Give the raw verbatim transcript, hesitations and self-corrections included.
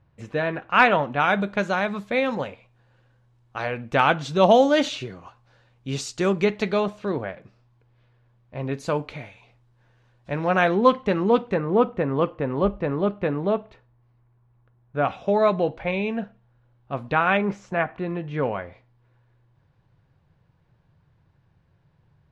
then I don't die because I have a family. I dodged the whole issue. You still get to go through it. And it's okay. And when I looked and looked and looked and looked and looked and looked and looked, the horrible pain of dying snapped into joy.